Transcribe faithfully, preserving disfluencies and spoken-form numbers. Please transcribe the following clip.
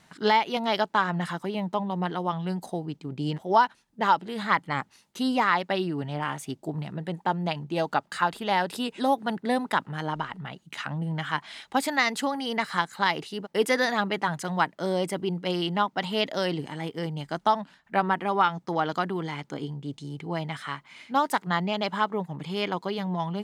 และยังไงก็ตามนะคะก็ยังต้องระมัดระวังเรื่องโควิดอยู่ดีเพราะว่าดาวพฤหัสน่ะที่ย้ายไปอยู่ในราศีกุมเนี่ยมันเป็นตำแหน่งเดียวกับคราวที่แล้วที่โรคมันเริ่มกลับมาระบาดใหม่อีกครั้งนึงนะคะเพราะฉะนั้นช่วงนี้นะคะใครที่เอ้ยจะเดินทางไปต่างจังหวัดเอ่ยจะบินไปนอกประเทศเอ่ยหรืออะไรเอ่ยเนี่ยก็ต้องระมัดระวังตัวแล้วก็ดูแลตัวเองดีๆด้วยนะคะนอกจากนั้นเนี่ยในภาพรวมของประเทศเราก็ยังมองเรื่อง